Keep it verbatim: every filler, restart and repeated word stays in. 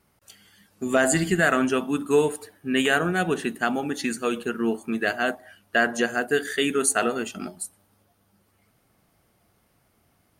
وزیری که در آنجا بود گفت: نگران نباشید، تمام چیزهایی که رخ می‌دهد در جهت خیر و صلاح شماست.